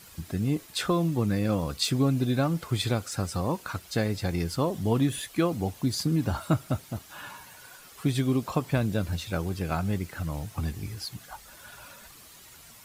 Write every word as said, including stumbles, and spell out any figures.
그랬더니 처음 보네요. 직원들이랑 도시락 사서 각자의 자리에서 머리 숙여 먹고 있습니다. 후식으로 커피 한잔 하시라고 제가 아메리카노 보내드리겠습니다.